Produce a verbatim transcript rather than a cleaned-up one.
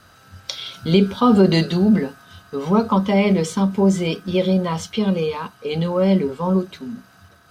L'épreuve de double voit quant à elle s'imposer Irina Spîrlea et Noëlle van Lottum.